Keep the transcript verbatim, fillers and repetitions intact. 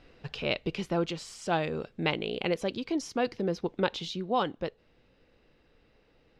kit because there were just so many. And it's like, you can smoke them as much as you want, but